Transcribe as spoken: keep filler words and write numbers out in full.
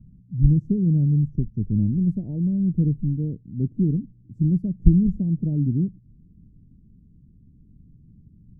güneşe yönelmemiz çok çok önemli. Mesela Almanya tarafında bakıyorum. Şimdi mesela kömür santralleri